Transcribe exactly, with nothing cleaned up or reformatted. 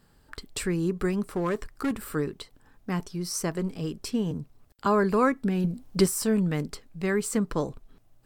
tree bring forth good fruit. Matthew seven eighteen. Our Lord made discernment very simple.